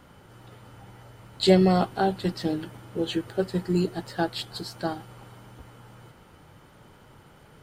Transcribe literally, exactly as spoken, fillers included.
Gemma Arterton was reportedly attached to star.